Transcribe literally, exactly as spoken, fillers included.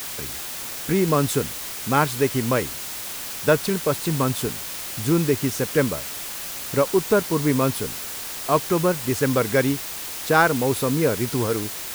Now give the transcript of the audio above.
pre monsoon मार्चदेखि मई, दक्षिण पश्चिम monsoon जुनदेखि September र उत्तर पूर्वी monsoon October December गरी चार मौसमीय ऋतुहरू